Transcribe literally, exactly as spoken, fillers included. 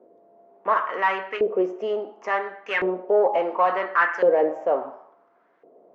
Mak Lai Peng Christine, Chan Tiang Po and Gordon Arthur Ransome.